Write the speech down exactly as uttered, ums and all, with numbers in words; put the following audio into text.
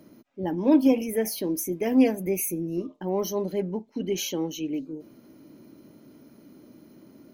La mondialisation de ces dernières décennies a engendré beaucoup d'échanges illégaux.